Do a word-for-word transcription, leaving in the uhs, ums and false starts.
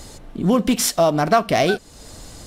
Vulpix, oh merda, ok.